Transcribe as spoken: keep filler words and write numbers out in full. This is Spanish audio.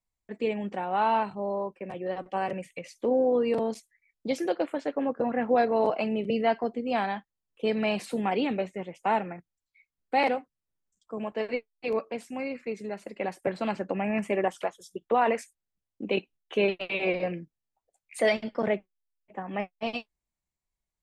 invertir en un trabajo que me ayude a pagar mis estudios. Yo siento que fuese como que un rejuego en mi vida cotidiana que me sumaría en vez de restarme. Pero, como te digo, es muy difícil hacer que las personas se tomen en serio las clases virtuales, de que se den correctamente,